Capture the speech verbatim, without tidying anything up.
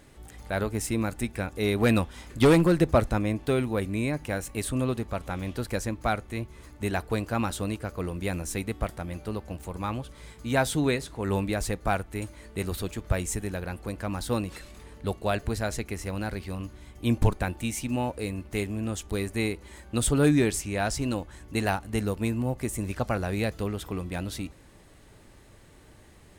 Claro que sí, Martica. Eh, bueno, yo vengo del departamento del Guainía, que es uno de los departamentos que hacen parte de la cuenca amazónica colombiana. Seis departamentos lo conformamos y a su vez Colombia hace parte de los ocho países de la gran cuenca amazónica, lo cual pues hace que sea una región importantísimo en términos pues de no solo de diversidad, sino de, la, de lo mismo que significa para la vida de todos los colombianos y